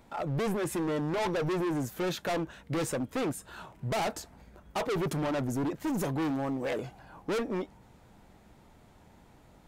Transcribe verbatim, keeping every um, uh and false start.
uh, business imenoga, business is fresh, come get some things. But hapo hivi tumeona vizuri things are going on well. When